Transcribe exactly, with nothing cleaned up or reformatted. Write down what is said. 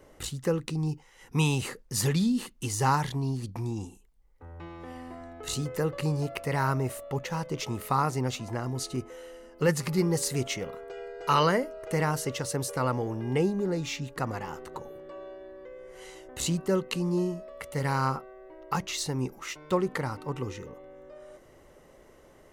přítelkyni mých zlých i zářných dní. Přítelkyni, která mi v počáteční fázi naší známosti leckdy nesvědčila, ale která se časem stala mou nejmilejší kamarádkou. Přítelkyni, která, ač jsem ji už tolikrát odložil,